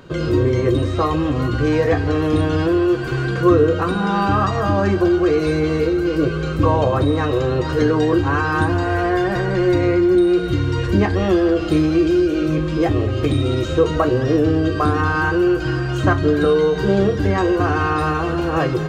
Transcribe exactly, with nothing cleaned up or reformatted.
miền sông phía vừa ai vùng về có nhằng luôn ai nhằng kỳ nhằng kỳ số bần bàn sắp lục tiếng lại